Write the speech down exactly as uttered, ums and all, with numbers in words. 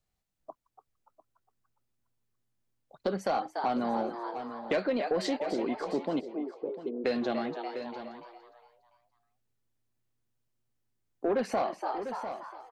それさ、あの、逆におしっこを行くことに便便じゃない？俺さ、